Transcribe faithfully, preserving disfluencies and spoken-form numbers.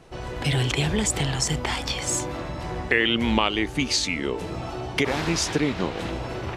Pero el diablo está en los detalles. El Maleficio. Gran estreno.